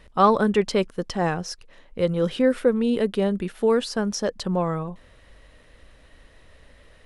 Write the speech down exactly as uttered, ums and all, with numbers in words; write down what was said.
I'll undertake the task, and you'll hear from me again before sunset tomorrow."